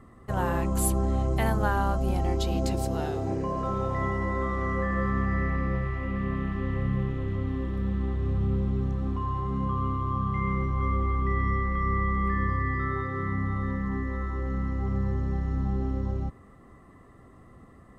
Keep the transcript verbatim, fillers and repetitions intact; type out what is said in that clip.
Relax and allow the energy to flow.